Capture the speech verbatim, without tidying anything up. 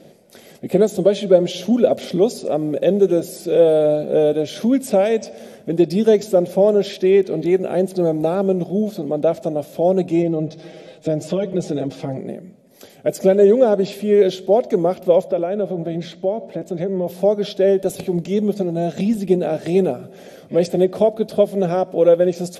Wir kennen das zum Beispiel beim Schulabschluss am Ende des, äh, der Schulzeit, wenn der Direx dann vorne steht und jeden Einzelnen beim Namen ruft und man darf dann nach vorne gehen und sein Zeugnis in Empfang nehmen. Als kleiner Junge habe ich viel Sport gemacht, war oft alleine auf irgendwelchen Sportplätzen und ich habe mir mal vorgestellt, dass ich umgeben bin von einer riesigen Arena. Und wenn ich dann den Korb getroffen habe oder wenn ich das